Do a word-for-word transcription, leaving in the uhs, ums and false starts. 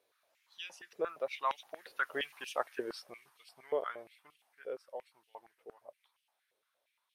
Hier sieht man das Schlauchboot der Greenpeace-Aktivisten, das nur einen fünf P S Außenbordmotor hat.